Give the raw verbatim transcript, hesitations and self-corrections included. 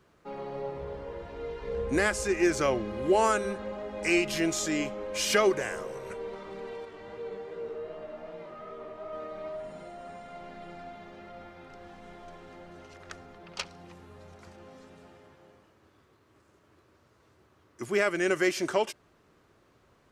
NASA is a one-agency showdown. If we have an innovation culture,